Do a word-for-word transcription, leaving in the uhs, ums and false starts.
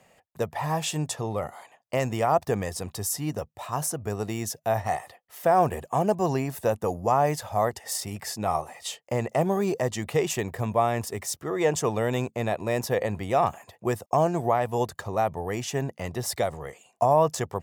the passion to learn, and the optimism to see the possibilities ahead. Founded on a belief that the wise heart seeks knowledge, and Emory Education combines experiential learning in Atlanta and beyond with unrivaled collaboration and discovery, all to prepare